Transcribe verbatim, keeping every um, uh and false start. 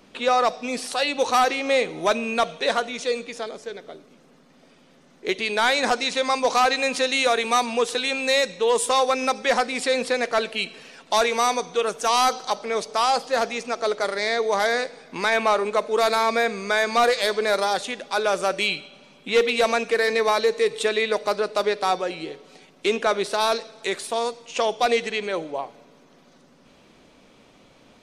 की और अपनी सही बुखारी में वन नब्बे हदीसें इनकी सनद से नकल की। नवासी हदीस इमाम बुखारी ने इनसे ली और इमाम मुस्लिम ने दो सौ नब्बे हदीसें इनसे नकल की। और इमाम अब्दुल रज़्ज़ाक़ अपने उस्ताद से हदीस नकल कर रहे हैं, वो है मैमर, उनका पूरा नाम है मैमर इब्न राशिद अल अज़दी। ये भी यमन के रहने वाले थे, जलील क़द्र तबे ताबई है। इनका विसाल एक सौ चौपन हिजरी में हुआ।